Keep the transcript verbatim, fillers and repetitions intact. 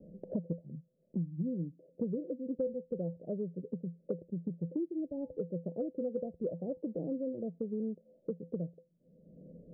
kaputt haben. Mhm. Für wen ist denn das gedacht? Also ist es explizit für Kinder gedacht? Ist das für alle Kinder gedacht, die auch ausgeboren sind? Oder für wen ist es gedacht?